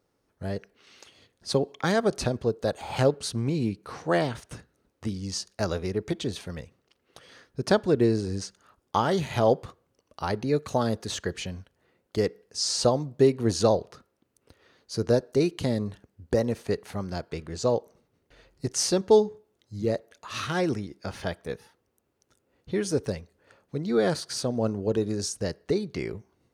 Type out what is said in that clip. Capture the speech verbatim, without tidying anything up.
right? So I have a template that helps me craft these elevator pitches for me. The template is, is I help ideal client description get some big result so that they can benefit from that big result. It's simple, yet highly effective. Here's the thing. When you ask someone what it is that they do,